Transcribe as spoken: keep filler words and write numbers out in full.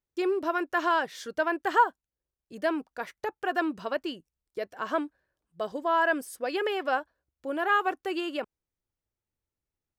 किं भवन्तः श्रुतवन्तः? इदं कष्टप्रदं भवति यत् अहं बहुवारं स्वयमेव पुनरावर्तयेयम्।